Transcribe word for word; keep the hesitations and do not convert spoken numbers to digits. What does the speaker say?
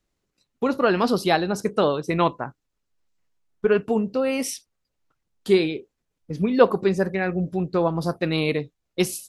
Puros problemas sociales más que todo, se nota. Pero el punto es que es muy loco pensar que en algún punto vamos a tener, es